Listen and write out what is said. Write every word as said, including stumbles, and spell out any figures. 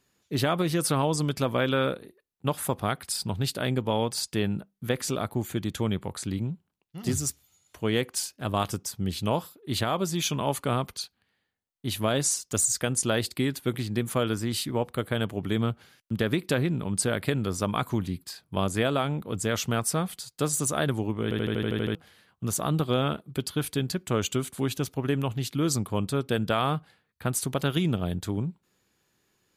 Ich habe hier zu Hause mittlerweile noch verpackt, noch nicht eingebaut, den Wechselakku für die Tonybox liegen. Hm. Dieses Projekt erwartet mich noch. Ich habe sie schon aufgehabt. Ich weiß, dass es ganz leicht geht. Wirklich in dem Fall, da sehe ich überhaupt gar keine Probleme. Der Weg dahin, um zu erkennen, dass es am Akku liegt, war sehr lang und sehr schmerzhaft. Das ist das eine, worüber ich... Und das andere betrifft den Tiptoy-Stift, wo ich das Problem noch nicht lösen konnte, denn da kannst du Batterien reintun.